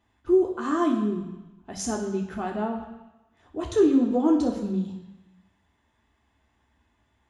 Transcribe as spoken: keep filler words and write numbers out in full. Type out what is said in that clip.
"Who are you?" I suddenly cried out. "What do you want of me?"